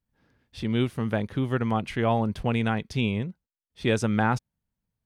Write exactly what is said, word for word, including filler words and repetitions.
She moved from Vancouver to Montreal in twenty nineteen. She has a master's